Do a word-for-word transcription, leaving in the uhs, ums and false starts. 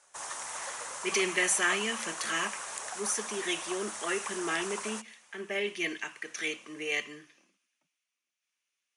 Mit dem Versailler Vertrag musste die Region Eupen-Malmedy an Belgien abgetreten werden.